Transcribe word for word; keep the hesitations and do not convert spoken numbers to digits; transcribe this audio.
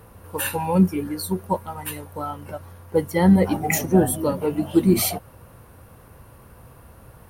Agaruka ku mpungenge z'uko Abanyarwanda bajyana ibicuruzwa babigurisha i Burayi